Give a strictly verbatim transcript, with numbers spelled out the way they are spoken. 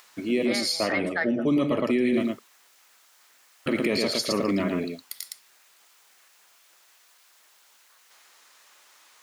guia necessària, un punt de partida i una riquesa extraordinària.